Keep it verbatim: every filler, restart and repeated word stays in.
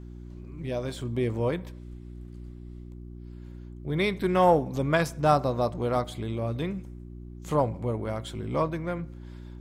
Yeah, this will be a void. We need to know the mesh data that we're actually loading, from where we're actually loading them.